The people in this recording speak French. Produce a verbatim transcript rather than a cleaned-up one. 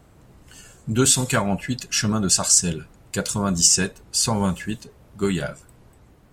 deux cent quarante-huit chemin de Sarcelles, quatre-vingt-dix-sept, cent vingt-huit, Goyave